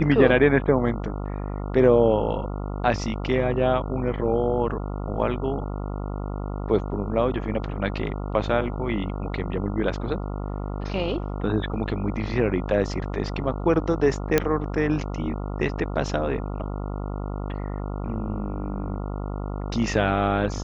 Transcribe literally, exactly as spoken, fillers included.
millonario en este momento. Pero así que haya un error o algo, pues por un lado yo soy una persona que pasa algo y como que ya me olvido las cosas. Ok. Entonces es como que muy difícil ahorita decirte, es que me acuerdo de este error del ti- de este pasado de... No. Mm, quizás